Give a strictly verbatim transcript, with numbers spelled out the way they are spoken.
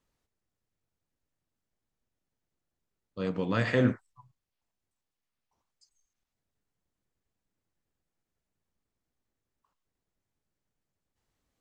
طيب والله حلو.